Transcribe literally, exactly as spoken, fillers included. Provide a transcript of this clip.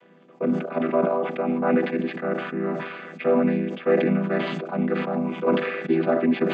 Und habe auch dann meine Tätigkeit für Germany Trade Invest angefangen. Und wie gesagt, bin ich jetzt